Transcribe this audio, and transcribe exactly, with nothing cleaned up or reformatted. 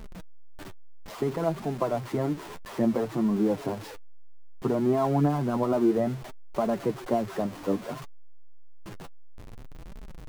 Sé que les comparacions sempre són odioses, però n'hi ha una de molt evident per a aquest cas que ens toca.